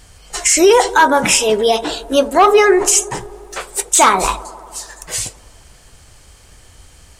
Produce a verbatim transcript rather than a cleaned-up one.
Szli obok siebie, nie mówiąc wcale.